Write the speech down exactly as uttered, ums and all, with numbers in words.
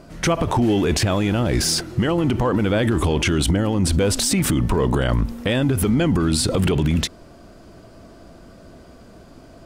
Tropicool Italian Ice, Maryland Department of Agriculture is Maryland's best seafood program, and the members of W T